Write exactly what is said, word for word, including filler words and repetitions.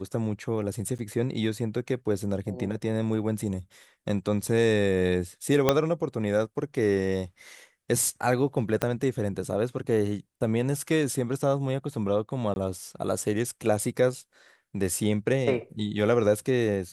gusta mucho la ciencia ficción y yo siento que pues en Argentina tienen muy buen cine. Entonces, sí, le voy a dar una oportunidad porque es algo completamente diferente, ¿sabes? Porque también es que siempre estamos muy acostumbrados como a las, a las series clásicas de siempre Sí, y yo la verdad es que